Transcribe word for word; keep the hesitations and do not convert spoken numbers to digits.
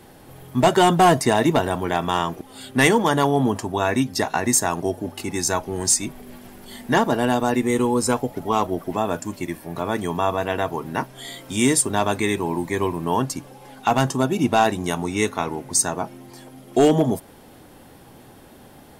Mbagamba nti ali balamula mangu, naye omwana w'omuntu bw'alijja alisanga okukkiriza ku nsi. N'abalala abaali beerowoozaako ku bwabwe okuba abatuukirivu nga banyooma abalala bonna, Yesu n'abagerera olugero luno nti abantu babiri baalinnya mu yeekaalu okusaba, omu mu